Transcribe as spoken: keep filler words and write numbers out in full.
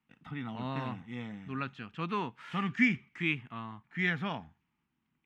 털이 나올 어, 때 예. 놀랐죠. 저도 저는 귀, 귀, 어. 귀에서